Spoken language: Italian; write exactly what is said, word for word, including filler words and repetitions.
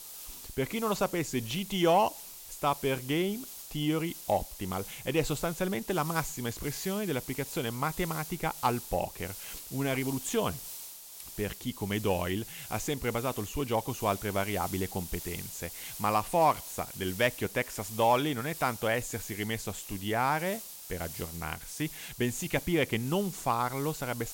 Per chi non lo sapesse, G T O sta per Game Theory Optimal ed è sostanzialmente la massima espressione dell'applicazione matematica al poker, una rivoluzione per chi come Doyle ha sempre basato il suo gioco su altre variabili e competenze. Ma la forza del vecchio Texas Dolly non è tanto essersi rimesso a studiare per aggiornarsi, bensì capire che non farlo sarebbe